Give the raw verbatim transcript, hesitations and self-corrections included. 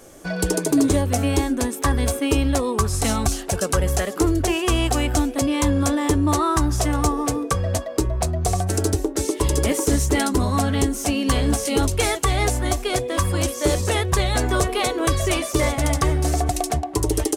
Yo viviendo esta desilusión, loca por estar contigo y conteniendo la emoción. Es este amor en silencio que desde que te fuiste pretendo que no existe.